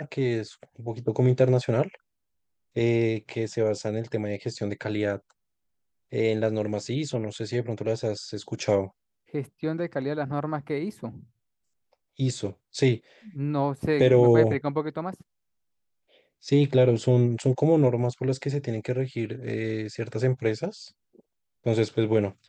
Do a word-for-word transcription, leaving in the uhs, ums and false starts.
que es un poquito como internacional, eh, que se basa en el tema de gestión de calidad, eh, en las normas I S O, no sé si de pronto las has escuchado. Gestión de calidad de las normas que hizo. I S O, sí, No sé, ¿me puede pero explicar un poquito más? sí, claro, son, son como normas por las que se tienen que regir eh, ciertas empresas. Entonces, pues bueno.